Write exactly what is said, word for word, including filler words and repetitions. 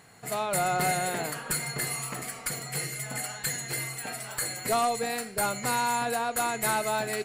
Govinda Madhava Navani